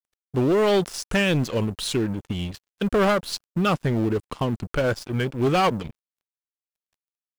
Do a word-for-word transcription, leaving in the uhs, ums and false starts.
The world stands on absurdities, and perhaps nothing would have come to pass in it without them.